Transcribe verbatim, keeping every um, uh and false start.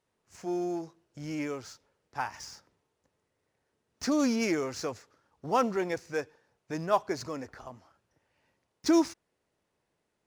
full years pass. Two years of wondering if the, the knock is going to come. Two